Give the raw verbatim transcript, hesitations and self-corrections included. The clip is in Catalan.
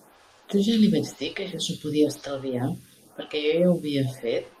Jo ja li vaig dir que això s'ho podia estalviar, perquè jo ja ho havia fet.